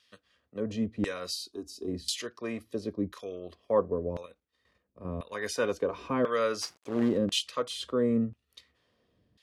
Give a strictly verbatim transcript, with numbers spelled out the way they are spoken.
no G P S. It's a strictly physically cold hardware wallet. Uh, like I said, it's got a high-res three inch touchscreen.